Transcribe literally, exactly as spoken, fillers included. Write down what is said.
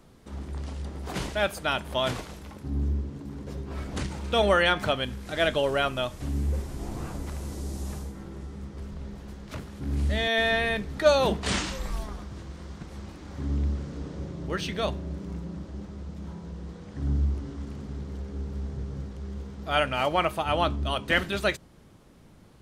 That's not fun. Don't worry, I'm coming. I gotta go around, though. And go! Where'd she go? I don't know. I want to. I want. Oh, damn it! There's like.